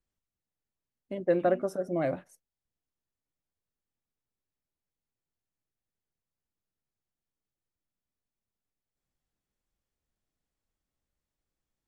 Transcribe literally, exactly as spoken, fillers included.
Intentar cosas nuevas.